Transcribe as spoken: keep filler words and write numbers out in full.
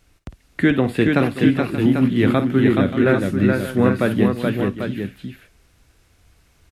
Que dans cet article, vous vouliez rappeler la place des soins palliatifs.